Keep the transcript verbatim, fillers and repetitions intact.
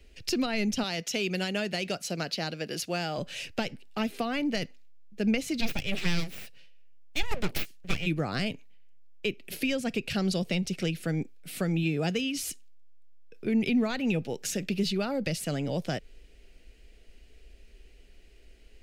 to my entire team, and I know they got so much out of it as well. But I find that the messages that you have in the books that you write, it feels like it comes authentically from from you. Are these in, in writing your books, because you are a best-selling author?